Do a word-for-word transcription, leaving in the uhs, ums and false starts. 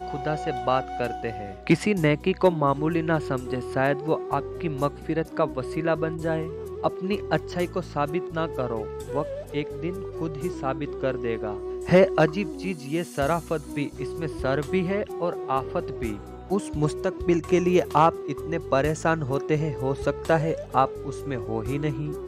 खुदा से बात करते हैं। किसी नेकी को मामूली ना समझे, शायद वो आपकी मगफिरत का वसीला बन जाए। अपनी अच्छाई को साबित ना करो, वक्त एक दिन खुद ही साबित कर देगा। है अजीब चीज ये शराफत भी, इसमें सर भी है और आफत भी। उस मुस्तकबिल के लिए आप इतने परेशान होते हैं, हो सकता है आप उसमें हो ही नहीं।